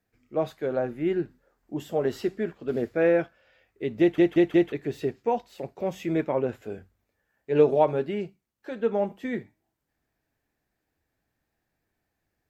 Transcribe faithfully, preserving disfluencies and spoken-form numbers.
lorsque la ville où sont les sépulcres de mes pères est détruite et que ses portes sont consumées par le feu. Et le roi me dit, que demandes-tu?